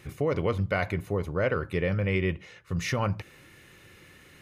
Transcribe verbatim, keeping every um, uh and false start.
before, there wasn't back and forth rhetoric. It emanated from Sean